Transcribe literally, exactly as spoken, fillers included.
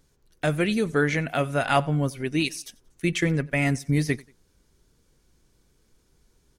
A video version of the album was released, featuring the band's music.